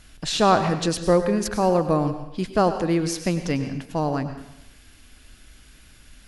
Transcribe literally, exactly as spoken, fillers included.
A shot had just broken his collarbone. He felt that he was fainting and falling.